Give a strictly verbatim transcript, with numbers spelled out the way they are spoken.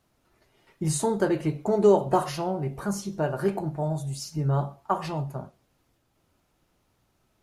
Ils sont avec les Condors d'argent les principales récompenses du cinéma argentin.